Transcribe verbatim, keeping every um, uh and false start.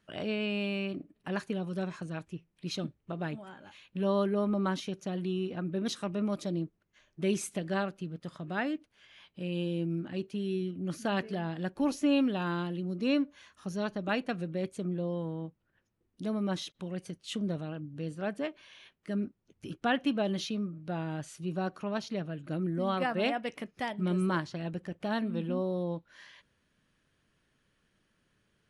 הלכתי לעבודה וחזרתי לישון בבית. לא, לא ממש יצא לי, במשך הרבה מאוד שנים, די הסתגרתי בתוך הבית. הייתי נוסעת לקורסים, ללימודים, חוזרת הביתה ובעצם לא, לא ממש פורצת שום דבר בעזרת זה. גם טיפלתי באנשים בסביבה הקרובה שלי, אבל גם לא גם הרבה. גם היה בקטן. ממש, כזה. היה בקטן ולא...